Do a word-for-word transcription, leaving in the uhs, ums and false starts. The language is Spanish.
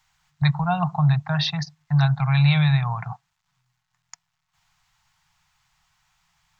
decorados con detalles en altorrelieve de oro.